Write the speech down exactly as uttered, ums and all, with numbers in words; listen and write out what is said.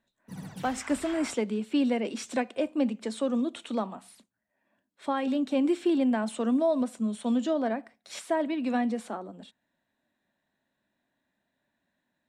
Başkasının işlediği fiillere iştirak etmedikçe sorumlu tutulamaz. Failin kendi fiilinden sorumlu olmasının sonucu olarak kişisel bir güvence sağlanır.